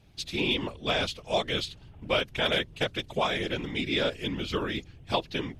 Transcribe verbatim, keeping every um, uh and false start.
team last August, but kind of kept it quiet, and the media in Missouri helped him